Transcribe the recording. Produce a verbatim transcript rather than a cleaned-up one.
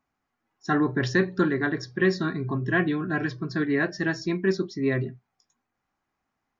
Salvo precepto legal expreso en contrario, la responsabilidad será siempre subsidiaria.